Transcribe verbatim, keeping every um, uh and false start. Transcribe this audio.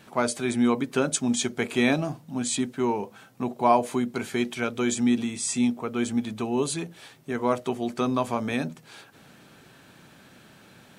quase três mil habitantes, município pequeno, município no qual fui prefeito já de dois mil e cinco a dois mil e doze e agora estou voltando novamente.